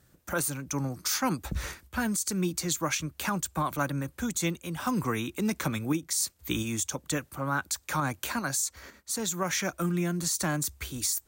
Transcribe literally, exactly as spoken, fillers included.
President Donald Trump plans to meet his Russian counterpart Vladimir Putin in Hungary in the coming weeks. The E U's top diplomat, Kaja Kallas, says Russia only understands peace